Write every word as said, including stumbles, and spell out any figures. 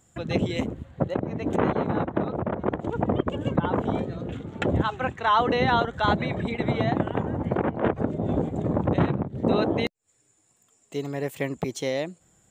तो देखिए देखते देखते जाइएगा आप लोग। काफ़ी यहाँ पर क्राउड है और काफ़ी भीड़ भी है। दो तीन तीन मेरे फ्रेंड पीछे है।